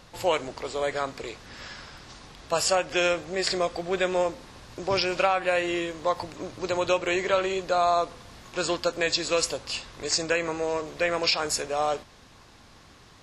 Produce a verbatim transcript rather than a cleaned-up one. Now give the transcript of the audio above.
formu kroz ovaj Grand Prix. Pa sad, mislim, ako budemo, Bože zdravlja, i ako budemo dobro igrali, da rezultat neće izostati. Mislim da imamo, da imamo šanse da